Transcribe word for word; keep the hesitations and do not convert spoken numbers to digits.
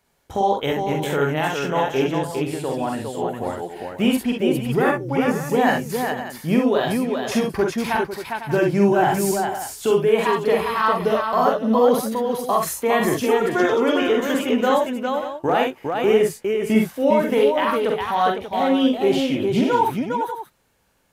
pull in international agencies, so on and so forth. These people represent U S to protect the U S So they have to have the utmost of standards. You know what's really interesting though, right, is before they act upon any issue, you know, you know